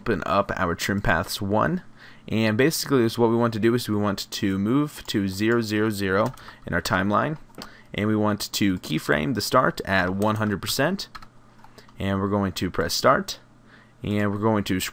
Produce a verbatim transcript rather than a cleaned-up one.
open up our trim paths one, and basically is what we want to do is we want to move to zero zero zero in our timeline, and we want to keyframe the start at one hundred percent, and we're going to press start, and we're going to